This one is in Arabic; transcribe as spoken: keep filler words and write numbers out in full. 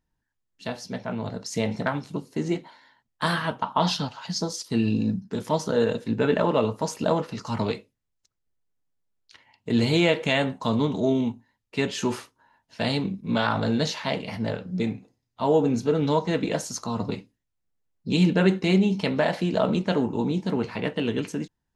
مش عارف سمعت عنه ولا لأ، بس يعني كان عامل فلوس فيزياء. قعد عشر حصص في الفصل، في الباب الاول ولا الفصل الاول في الكهرباء، اللي هي كان قانون اوم، كيرشوف. فاهم؟ ما عملناش حاجه احنا بن... هو بالنسبه له ان هو كده بيأسس كهرباء. جه الباب التاني كان بقى فيه الاميتر والاوميتر والحاجات اللي غلسه دي.